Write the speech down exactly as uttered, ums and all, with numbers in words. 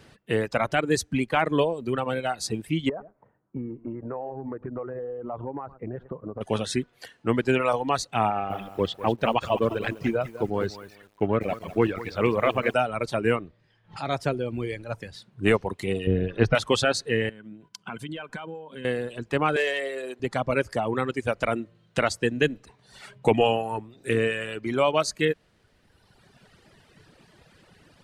eh, tratar de explicarlo de una manera sencilla y, y no metiéndole las gomas en esto, en otra cosa así, no metiéndole las gomas a, pues, a un trabajador de la entidad como es, como es Rafa Puello, al que saludo. Rafa, ¿qué tal? Arratsaldeon. Arratsaldeon, muy bien, gracias. Digo, porque estas cosas, eh, al fin y al cabo, eh, el tema de, de que aparezca una noticia tran, trascendente como eh, Bilbao Basket